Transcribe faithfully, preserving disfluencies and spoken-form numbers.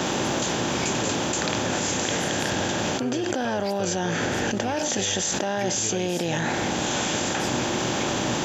дикая роза двадцать шестая серия.